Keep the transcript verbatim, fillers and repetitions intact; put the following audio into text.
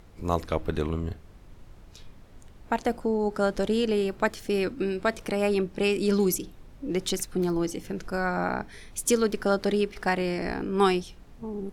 în alt capăt de lume. Partea cu călătoriile poate, fi, poate crea impre- iluzii. De ce spun iluzii? Fiindcă stilul de călătorie pe care noi